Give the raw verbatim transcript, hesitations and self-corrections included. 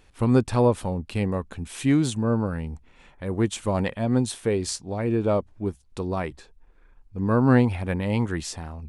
From the telephone came a confused murmuring, at which von Emmen's face lighted up with delight. The murmuring had an angry sound.